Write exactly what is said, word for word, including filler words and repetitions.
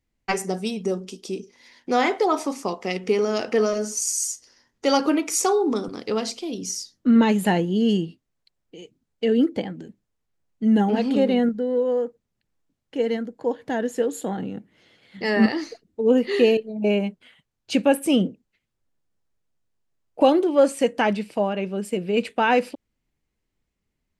mais da vida, o que que. Não é pela fofoca, é pela, pelas, pela conexão humana. Eu acho que é isso. Mas aí eh, eu entendo. Não é Uhum. querendo querendo cortar o seu sonho. Mas É. porque, tipo assim, quando você tá de fora e você vê, tipo, ai,